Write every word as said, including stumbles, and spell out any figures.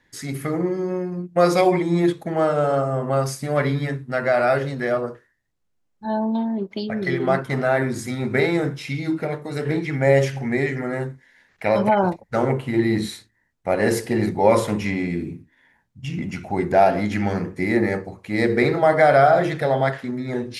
Sim, foi um- umas aulinhas com uma, uma senhorinha na garagem dela. Ah, Aquele entendi. maquináriozinho bem antigo, aquela coisa bem de México mesmo, né? Aquela Aham. tradição que eles, parece que eles gostam de, de, de cuidar ali, de manter, né? Porque é bem numa garagem, aquela maquininha